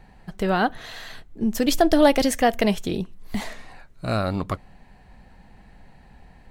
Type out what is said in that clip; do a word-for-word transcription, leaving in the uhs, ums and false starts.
Co když tam toho lékaři zkrátka nechtějí? No pak